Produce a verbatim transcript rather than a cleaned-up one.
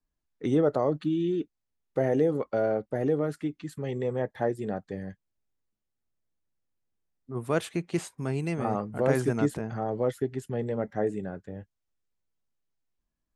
ये बताओ कि पहले व- अ, पहले वर्ष के किस महीने में अट्ठाईस दिन आते हैं? वर्ष के किस महीने में हाँ, वर्ष अट्ठाईस के दिन किस आते हैं? हाँ वर्ष के किस महीने में अट्ठाईस दिन आते हैं?